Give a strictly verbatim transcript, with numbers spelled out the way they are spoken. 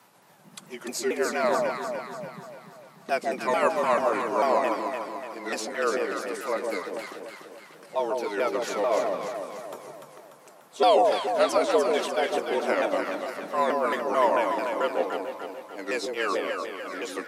You can see here now that the entire property around in this area is deflected over to the other side. So, as I sort of expected would happen, the primary road in this area is the